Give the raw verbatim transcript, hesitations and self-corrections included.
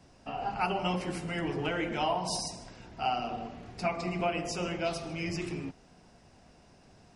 I don't know if you're familiar with Larry Goss. Uh, talk to anybody in Southern Gospel music, and